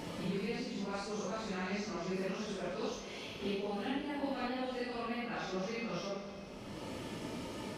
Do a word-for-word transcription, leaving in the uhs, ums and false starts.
y lluvias y chubascos ocasionales, nos dicen los expertos, que podrán ir acompañados de tormentas. Los vientos son